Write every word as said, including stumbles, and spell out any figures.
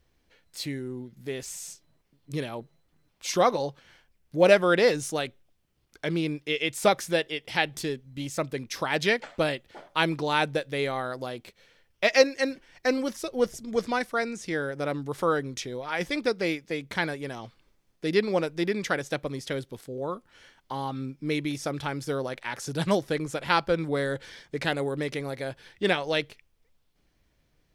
to this, you know, struggle, whatever it is. Like, I mean, it, it sucks that it had to be something tragic, but I'm glad that they are like, and, and, and with, with, with my friends here that I'm referring to, I think that they, they kind of, you know, they didn't want to, they didn't try to step on these toes before. Um, maybe sometimes there are like accidental things that happened where they kind of were making like a, you know, like